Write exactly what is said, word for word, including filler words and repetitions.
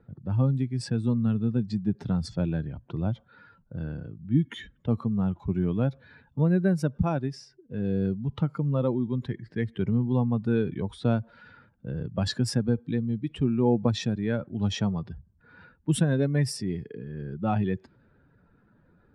Daha önceki sezonlarda da ciddi transferler yaptılar. Büyük takımlar kuruyorlar. Ama nedense Paris bu takımlara uygun teknik direktörü mü bulamadı yoksa başka sebeple mi bir türlü o başarıya ulaşamadı. Bu sene de Messi'yi dahil etti.